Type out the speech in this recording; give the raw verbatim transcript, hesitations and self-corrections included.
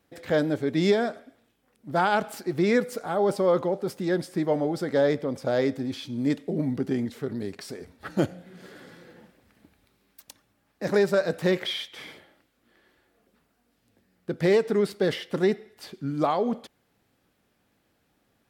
kennen, für die wird es auch so ein Gottesdienst sein, wo man rausgeht und sagt, das ist nicht unbedingt für mich gewesen. Ich lese einen Text. Der Petrus bestritt laut